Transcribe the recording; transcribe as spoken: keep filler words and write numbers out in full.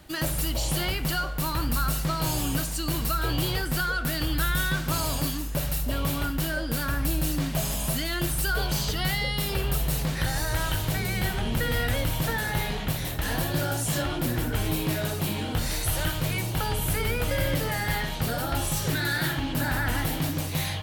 Message saved up on my phone. The souvenirs are in my home. No underlying sense of shame. I feel very fine. I lost a memory of you. Some people say that I've lost my mind.